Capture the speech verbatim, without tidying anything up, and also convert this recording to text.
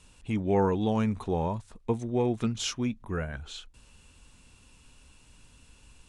He wore a loincloth of woven sweetgrass.